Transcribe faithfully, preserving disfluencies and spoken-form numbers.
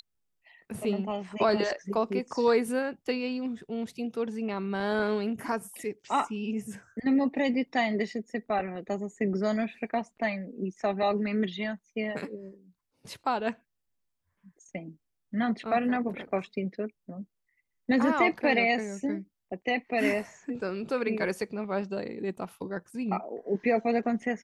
Sim, olha, qualquer coisa, tem aí um, um extintorzinho à mão, em caso de ser Ah, preciso. no meu prédio tem, deixa de ser parva. Estás a ser gozona, mas por acaso tem. E se houver alguma emergência, eh, Dispara. sim. Não, dispara Ok, não, vou buscar o pronto. extintor. Pronto. Mas Ah, até ok, ok, parece, ok. até parece Então, não estou a brincar, que eu sei que não vais de- deitar fogo à ah, cozinha. o pior que pode acontecer é